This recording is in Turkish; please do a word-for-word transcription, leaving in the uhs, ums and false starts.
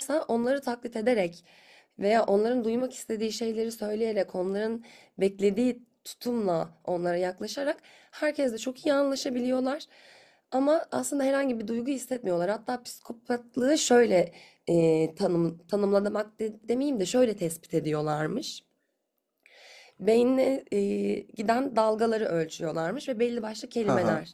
onları taklit ederek veya onların duymak istediği şeyleri söyleyerek, onların beklediği tutumla onlara yaklaşarak herkesle çok iyi anlaşabiliyorlar. Ama aslında herhangi bir duygu hissetmiyorlar. Hatta psikopatlığı şöyle e, tanım, tanımlamak de, demeyeyim de şöyle tespit ediyorlarmış. Beynine e, giden dalgaları ölçüyorlarmış ve belli başlı kelimeler